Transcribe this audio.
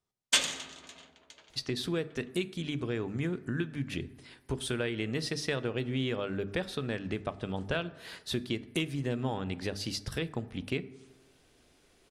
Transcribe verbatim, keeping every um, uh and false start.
souhaite équilibrer au mieux le budget. Pour cela, il est nécessaire de réduire le personnel départemental, ce qui est évidemment un exercice très compliqué.